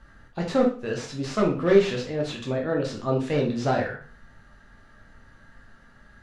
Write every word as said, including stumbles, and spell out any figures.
I took this to be some gracious answer to my earnest and unfeigned desire.